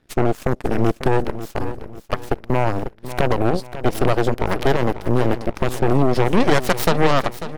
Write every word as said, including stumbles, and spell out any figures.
pour le fond que la méthode soit parfaitement scandaleuse, et c'est la raison pour laquelle on a tenu à mettre le point sur lui aujourd'hui et à faire savoir